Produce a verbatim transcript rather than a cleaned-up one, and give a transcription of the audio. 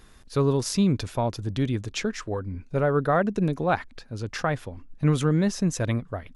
So little seemed to fall to the duty of the churchwarden that I regarded the neglect as a trifle, and was remiss in setting it right.